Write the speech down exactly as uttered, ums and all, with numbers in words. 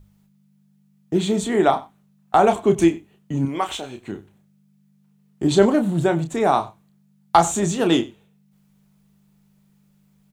Et Jésus est là, à leur côté, il marche avec eux. Et j'aimerais vous inviter à, à saisir les,